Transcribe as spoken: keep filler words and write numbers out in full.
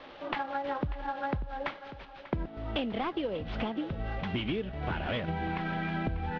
En Radio Euskadi, Vivir para Ver.